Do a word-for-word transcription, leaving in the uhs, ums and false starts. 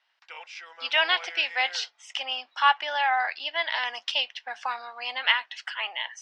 Don't you remember? You don't have to be rich, skinny, popular, or even own a cape to perform a random act of kindness.